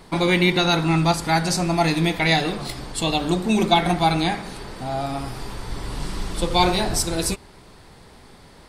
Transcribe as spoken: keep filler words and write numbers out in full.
ரொம்பவே நீட்டாக தான் இருக்கும் நண்பா. ஸ்க்ராச்சஸ் அந்த மாதிரி எதுவுமே கிடையாது. ஸோ அதோட லுக் உங்களுக்கு காட்டுறேன் பாருங்கள். ஸோ பாருங்கள்